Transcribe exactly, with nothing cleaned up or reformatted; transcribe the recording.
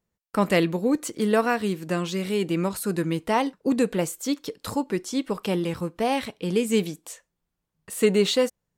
Quand elles broutent, il leur arrive d'ingérer des morceaux de métal ou de plastique trop petits pour qu'elles les repèrent et les évitent. Ces déchets